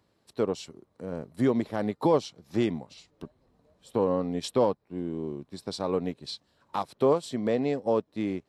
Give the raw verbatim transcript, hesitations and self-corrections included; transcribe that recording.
δεύτερος ε, βιομηχανικός δήμος στον ιστό του, της Θεσσαλονίκης. Αυτό σημαίνει ότι